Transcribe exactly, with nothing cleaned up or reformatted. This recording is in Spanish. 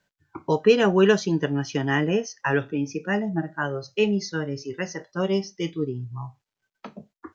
Opera vuelos internacionales a los principales mercados emisores y receptores de turismo.